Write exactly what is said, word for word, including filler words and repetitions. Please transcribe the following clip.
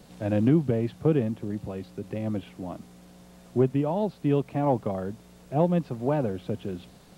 and a new base put in to replace the damaged one. With the all-steel cattle guard, elements of weather such as